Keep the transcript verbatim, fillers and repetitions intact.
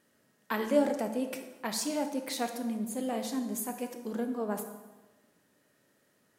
Alde horretatik, hasieratik sartu nintzela esan dezaket hurrengo bat.